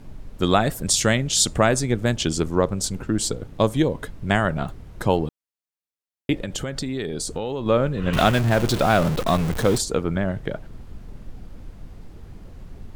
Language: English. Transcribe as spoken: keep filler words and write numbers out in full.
The life and strange, surprising adventures of Robinson Crusoe, of York, mariner, colon. Eight and twenty years, all alone in an uninhabited island on the coast of America.